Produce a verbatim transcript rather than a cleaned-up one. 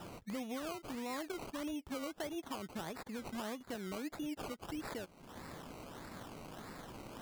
The world's longest running pillow fighting contest was held from nineteen sixty-six.